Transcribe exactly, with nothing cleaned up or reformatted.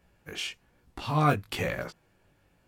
podcast